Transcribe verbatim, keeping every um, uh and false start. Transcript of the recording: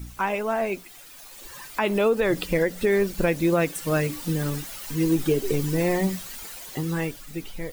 I like, I know their characters, but I do like to like, you know, really get in there. And like the char-